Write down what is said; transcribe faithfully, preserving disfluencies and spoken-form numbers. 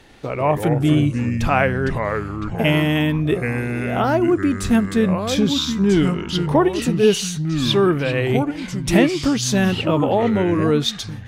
I'd often, often be, be tired, tired and, and I would be tempted to snooze. According to this survey, ten percent of all motorists